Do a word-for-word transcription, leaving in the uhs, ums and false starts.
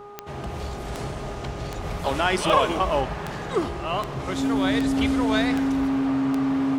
Oh, nice one. Uh-oh. Oh, push it away. Just keep it away.